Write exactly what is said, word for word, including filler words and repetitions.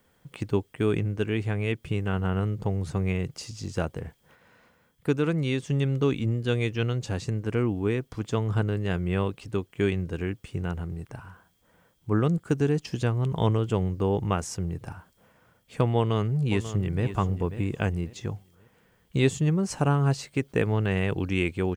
기독교인들을 향해 비난하는 동성애 지지자들. 그들은 예수님도 인정해주는 자신들을 왜 부정하느냐며 기독교인들을 비난합니다. 물론 그들의 주장은 어느 정도 맞습니다. 혐오는 예수님의 방법이 아니지요. 예수님은 사랑하시기 때문에 우리에게